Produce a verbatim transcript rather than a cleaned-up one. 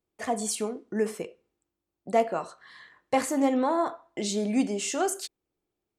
tradition le fait. D'accord. Personnellement, j'ai lu des choses qui